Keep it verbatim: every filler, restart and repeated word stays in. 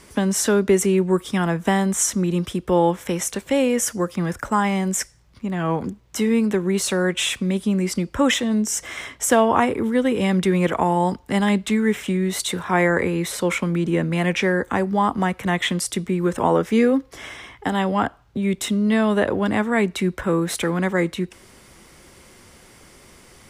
I've been so busy working on events, meeting people face to face, working with clients, you know, doing the research, making these new potions. So I really am doing it all, and I do refuse to hire a social media manager. I want my connections to be with all of you, and I want you to know that whenever I do post or whenever I do